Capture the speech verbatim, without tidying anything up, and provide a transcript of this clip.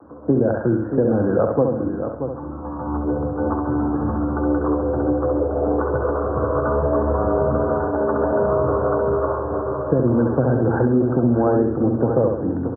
إلى حي الشمال الأطلسي. سالم الفهد يحييكم وعليكم التفاصيل.